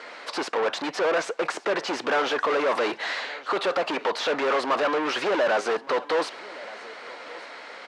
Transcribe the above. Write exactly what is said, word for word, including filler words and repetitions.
społecznicy oraz eksperci z branży kolejowej. Choć o takiej potrzebie rozmawiano już wiele razy, to to